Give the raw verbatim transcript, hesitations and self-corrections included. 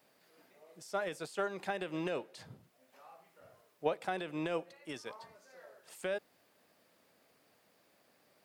It's a certain kind of note. What kind of note is it? Fed